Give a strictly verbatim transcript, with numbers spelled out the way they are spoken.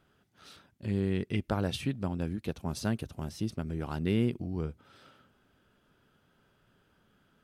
Et, et par la suite, ben, on a vu quatre-vingt-cinq, quatre-vingt-six, ma meilleure année, où... Euh,